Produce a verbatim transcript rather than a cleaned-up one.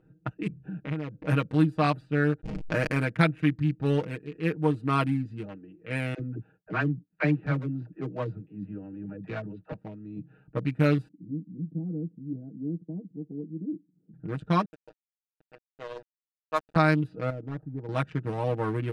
and, a, and a police officer and a country people. It, it was not easy on me. And and I thank heavens it wasn't easy on me. My dad was tough on me. But because you, you taught us you, you're responsible for what you do. And there's consequences. So sometimes, uh, not to give a lecture to all of our radio